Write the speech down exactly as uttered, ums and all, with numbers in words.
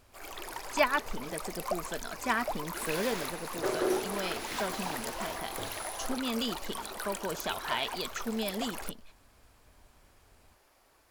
家庭的这个部分哦，家庭责任的这个部分，因为赵天麟的太太出面力挺，包括小孩也出面力挺。